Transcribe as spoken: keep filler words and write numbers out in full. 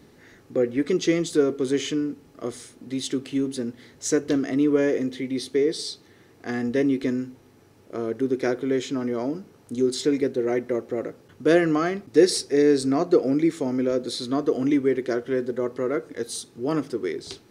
But you can change the position of these two cubes and set them anywhere in three D space, and then you can uh, do the calculation on your own. You'll still get the right dot product. Bear in mind, this is not the only formula, this is not the only way to calculate the dot product, it's one of the ways.